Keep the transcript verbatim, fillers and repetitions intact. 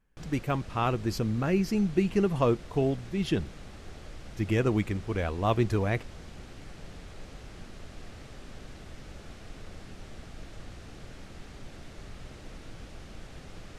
To become part of this amazing beacon of hope called Vision. Together we can put our love into action.